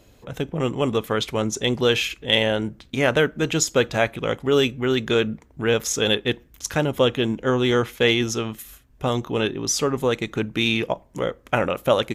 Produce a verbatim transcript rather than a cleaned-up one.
I think one of one of the first ones, English, and yeah, they're they're just spectacular. Like really, really good riffs, and it, it's kind of like an earlier phase of punk when it, it was sort of like it could be. I don't know. It felt like it